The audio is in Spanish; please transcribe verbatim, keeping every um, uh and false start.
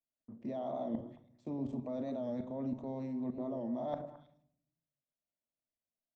golpeaban, su, su padre era alcohólico y golpeaba a la mamá.